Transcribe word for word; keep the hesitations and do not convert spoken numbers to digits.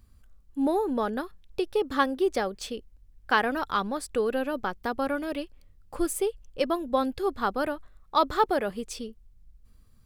ମୋ ମନ ଟିକେ ଭାଙ୍ଗିଯାଉଛି, କାରଣ ଆମ ଷ୍ଟୋରର ବାତାବରଣରେ ଖୁସି ଏବଂ ବନ୍ଧୁଭାବର ଅଭାବ ରହିଛି।